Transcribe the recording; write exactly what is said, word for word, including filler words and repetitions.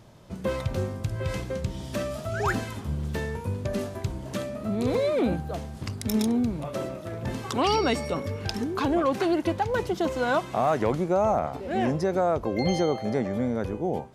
음, 음, 아 맛있어. 간을 어떻게 이렇게 딱 맞추셨어요? 아 여기가 네. 인제가 그 오미자가 굉장히 유명해가지고